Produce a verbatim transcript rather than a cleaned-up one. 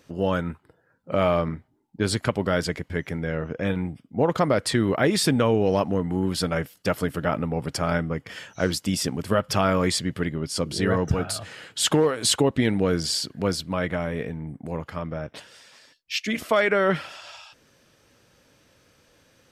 one. Um, there's a couple guys I could pick in there. And Mortal Kombat two, I used to know a lot more moves, and I've definitely forgotten them over time. Like, I was decent with Reptile. I used to be pretty good with Sub-Zero, but Scor- Scorpion was was my guy in Mortal Kombat. Street Fighter,